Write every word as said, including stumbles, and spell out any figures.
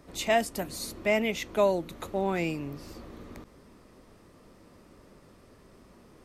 chest of Spanish gold coins.